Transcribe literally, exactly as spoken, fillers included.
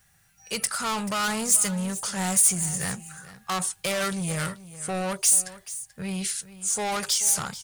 It combines the new classicism of earlier works with folk song.